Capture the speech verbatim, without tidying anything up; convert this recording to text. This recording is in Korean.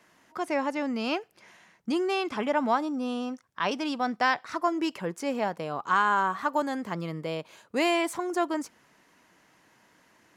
하세요 하재훈님. 닉네임 달려라 모하니님. 아이들이 이번 달 학원비 결제해야 돼요. 아 학원은 다니는데 왜 성적은